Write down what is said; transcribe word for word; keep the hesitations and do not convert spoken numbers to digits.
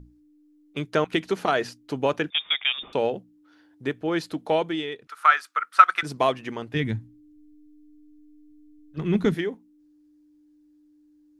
Então, o que que tu faz? Tu bota ele no sol, depois tu cobre, tu faz, sabe aqueles balde de manteiga? N- nunca viu?